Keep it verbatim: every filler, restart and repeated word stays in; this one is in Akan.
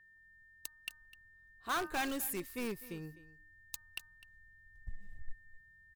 Hanka no si finfin.